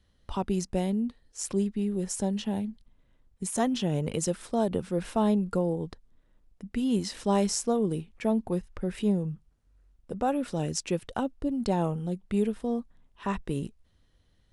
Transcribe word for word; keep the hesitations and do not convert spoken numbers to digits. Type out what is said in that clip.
Poppies bend, sleepy with sunshine. The sunshine is a flood of refined gold. The bees fly slowly, drunk with perfume. The butterflies drift up and down like beautiful, happy